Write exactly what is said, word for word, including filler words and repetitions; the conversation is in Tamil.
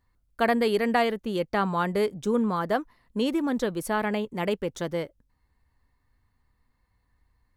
கடந்த இரண்டாயிரத்தி எட்டாம் ஆண்டு ஜூன் மாதம் நீதிமன்ற விசாரணை நடைபெற்றது.